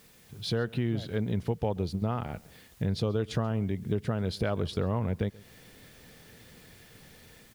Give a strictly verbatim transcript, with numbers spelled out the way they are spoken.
Syracuse right. in, in football does not, and so they're trying to they're trying to establish their own. I think